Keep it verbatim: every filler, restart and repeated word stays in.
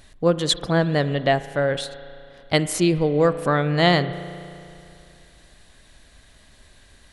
We'll just clem them to death first, and see who'll work for him then.